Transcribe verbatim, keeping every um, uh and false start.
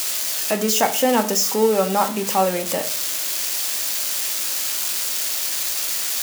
A disruption of the school will not be tolerated.